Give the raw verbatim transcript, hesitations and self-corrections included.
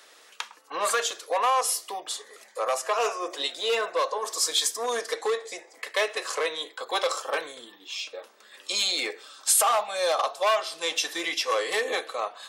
Ну, значит, у нас тут рассказывают легенду о том, что существует какое-то, какое-то, храни... какое-то хранилище. И самые отважные четыре человека